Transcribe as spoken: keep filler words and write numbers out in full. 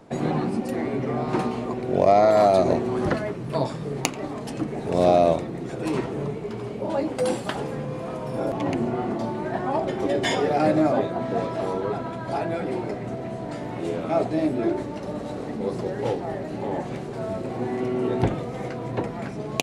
Wow. Oh. Wow. Yeah, I know. I know you will. How's Dan doing?